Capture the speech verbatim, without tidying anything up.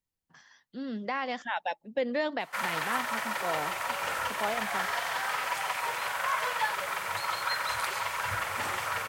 อืมได้เลยค่ะแบบเป็นเรื่องแบบไหนบ้างคะคุณปอสปอยยังคะ